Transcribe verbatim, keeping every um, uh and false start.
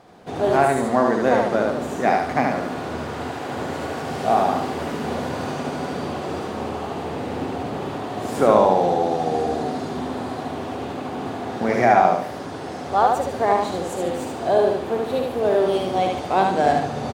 Not even where we live, but yeah, kind of. Uh, so we have lots of crashes, oh, particularly like on the